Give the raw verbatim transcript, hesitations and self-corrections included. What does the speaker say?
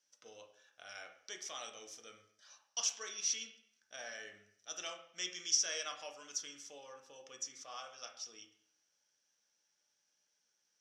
But uh, big fan of both of them. Ospreay Ishii, um, I don't know, maybe me saying I'm hovering between four and four point two five is actually